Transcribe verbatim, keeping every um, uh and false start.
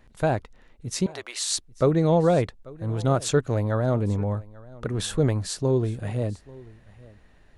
In fact, it seemed to be spouting all right, and was not circling around anymore, but was swimming slowly ahead.